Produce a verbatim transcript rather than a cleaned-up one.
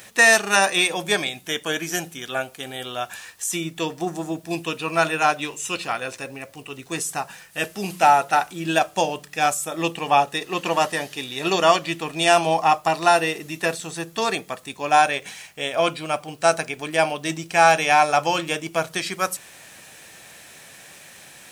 e ovviamente poi risentirla anche nel sito w w w punto giornale radio sociale. Al termine appunto di questa eh, puntata il podcast lo trovate, lo trovate anche lì. Allora oggi torniamo a parlare di terzo settore, in particolare eh, oggi una puntata che vogliamo dedicare alla voglia di partecipazione